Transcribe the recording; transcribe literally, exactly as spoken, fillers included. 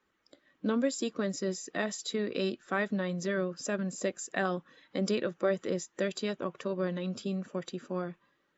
Number sequence is S two eight five nine zero seven six L and date of birth is thirtieth October nineteen forty-four.